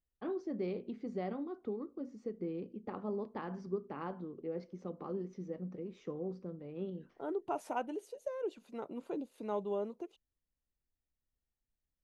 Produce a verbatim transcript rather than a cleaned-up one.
Era um C D e fizeram uma tour com esse C D e tava lotado, esgotado. Eu acho que em São Paulo eles fizeram três shows também. Ano passado eles fizeram, acho que no final- não foi no final do ano, teve.